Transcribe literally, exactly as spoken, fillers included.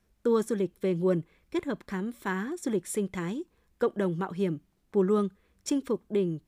tour du lịch về nguồn kết hợp khám phá du lịch sinh thái, cộng đồng mạo hiểm, Pù Luông, chinh phục đỉnh